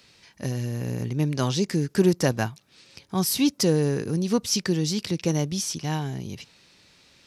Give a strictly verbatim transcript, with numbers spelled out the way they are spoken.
euh, les mêmes dangers que, que le tabac. Ensuite, euh, au niveau psychologique, le cannabis, il a, il